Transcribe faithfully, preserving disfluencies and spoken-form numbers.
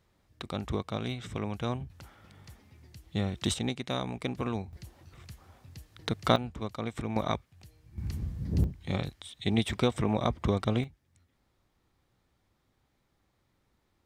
tekan dua kali volume down. Ya, di sini kita mungkin perlu tekan dua kali volume up. Ya, ini juga volume up dua kali.